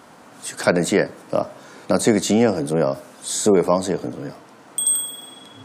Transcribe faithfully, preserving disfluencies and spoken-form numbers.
去看得见，是吧？那这个经验很重要，思维方式也很重要。